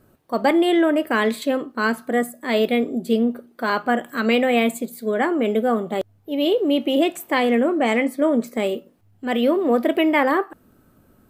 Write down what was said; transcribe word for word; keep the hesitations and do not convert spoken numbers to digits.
కొబ్బరి నీళ్ళలోని calcium, phosphorus, iron, zinc, copper, amino acids కూడా మెండుగా ఉంటాయి. ఇవి మీ పీహెచ్ స్థాయిలను బ్యాలెన్స్లో ఉంచుతాయి మరియు మూత్రపిండాల